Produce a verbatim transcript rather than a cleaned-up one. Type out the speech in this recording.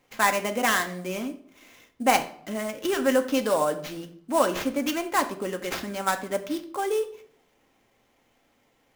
fare da grande? Beh, eh, io ve lo chiedo oggi, voi siete diventati quello che sognavate da piccoli?